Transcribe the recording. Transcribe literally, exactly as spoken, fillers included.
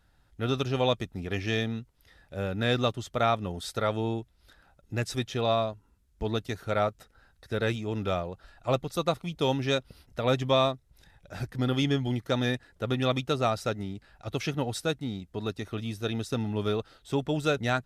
Nedodržovala pitný režim, nejedla tu správnou stravu, necvičila podle těch rad, které jí on dal. Ale podstata tkví v tom, že ta léčba kmenovými buňkami, ta by měla být ta zásadní. A to všechno ostatní, podle těch lidí, s kterými jsem mluvil, jsou pouze nějaké